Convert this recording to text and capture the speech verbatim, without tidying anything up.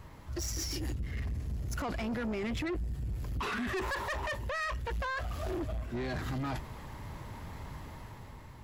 It's called anger management. Yeah, I'm not